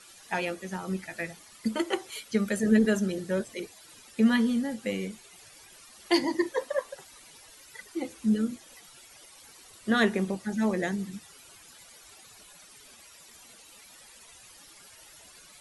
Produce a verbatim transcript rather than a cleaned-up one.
había empezado mi carrera. Yo empecé en el dos mil doce. Imagínate. No, no, el tiempo pasa volando.